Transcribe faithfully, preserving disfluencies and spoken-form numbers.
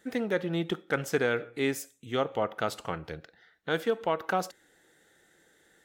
One thing that you need to consider is your podcast content. Now, if your podcast